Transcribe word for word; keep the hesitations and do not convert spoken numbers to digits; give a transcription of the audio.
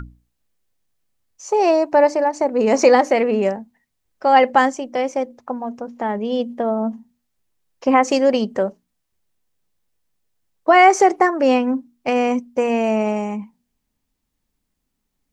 Sí, pero sí la han servido, sí la han servido. Con el pancito ese como tostadito, que es así durito. Puede ser también, este,